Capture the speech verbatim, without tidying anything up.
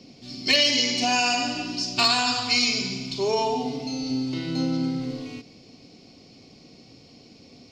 Many times I've been told